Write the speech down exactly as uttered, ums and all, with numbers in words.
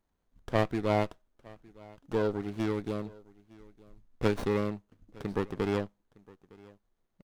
Copy that. Copy that. Go over to view again. Paste it in. Convert the video. Convert the video.